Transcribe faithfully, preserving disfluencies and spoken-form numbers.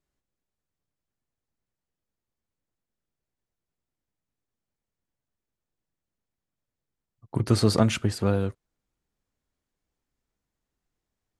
Gut, dass du das ansprichst, weil